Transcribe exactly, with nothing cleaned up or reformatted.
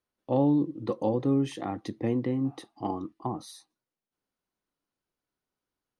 All the others are dependent on us.